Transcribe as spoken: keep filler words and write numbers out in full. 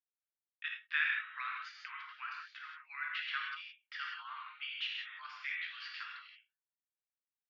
It then runs northwest through Orange County to Long Beach in Los Angeles County.